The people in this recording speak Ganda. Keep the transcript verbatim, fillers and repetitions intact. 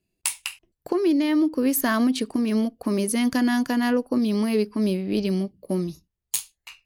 kkumi n'emu ku bisaamu kikumi mu kkumi zenkanankana lukumi mu ebikumi bibiri mu kkumi.